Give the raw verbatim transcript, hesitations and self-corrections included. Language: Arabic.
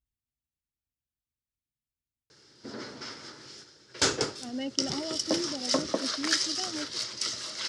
فاهماكِ، لأ هو في درجات كتير كده ممكن